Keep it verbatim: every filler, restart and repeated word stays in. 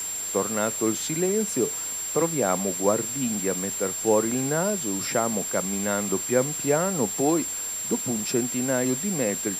Tornato il silenzio, proviamo guardinghi a metter fuori il naso, usciamo camminando pian piano, poi dopo un centinaio di metri